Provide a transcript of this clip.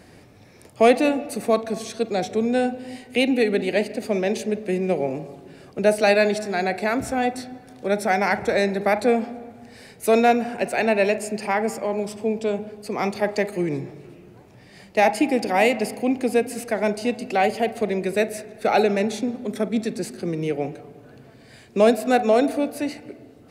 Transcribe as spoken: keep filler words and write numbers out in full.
Heute, zu fortgeschrittener Stunde, reden wir über die Rechte von Menschen mit Behinderung. Und das leider nicht in einer Kernzeit oder zu einer aktuellen Debatte, sondern als einer der letzten Tagesordnungspunkte zum Antrag der Grünen. Der Artikel drei des Grundgesetzes garantiert die Gleichheit vor dem Gesetz für alle Menschen und verbietet Diskriminierung. neunzehnhundertneunundvierzig